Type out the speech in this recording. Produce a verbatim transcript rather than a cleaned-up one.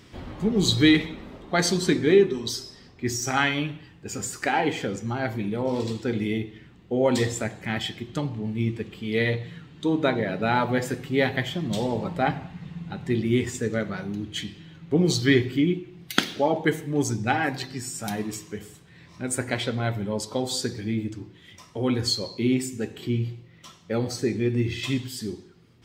Vamos ver quais são os segredos que saem dessas caixas maravilhosas do ateliê. Olha essa caixa que tão bonita que é, toda agradável. Essa aqui é a caixa nova, tá? Ateliê Segoia Baruti. Vamos ver aqui qual a perfumosidade que sai desse perfume, dessa caixa maravilhosa, qual o segredo. Olha só, esse daqui é um segredo egípcio.